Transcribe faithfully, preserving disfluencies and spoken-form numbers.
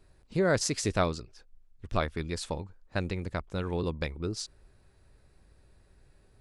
Here are sixty thousand, replied Phileas Fogg, handing the captain a roll of bank bills.